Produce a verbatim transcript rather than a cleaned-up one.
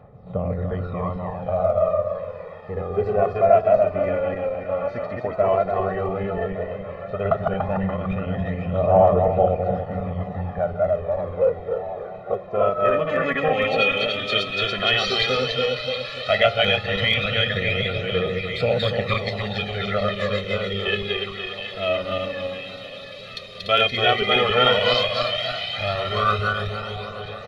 Dog racing. Uh, you know, this is that has to be a sixty-four thousand dollar wheel. So there's been many changes. All the whole thing. Got it back to the But uh, it looks really cool. It's a, it's a, it's a nice system. I got that contained. I got it. It's all about the components to figure out how to it. Um, but if you have a better house, uh, we're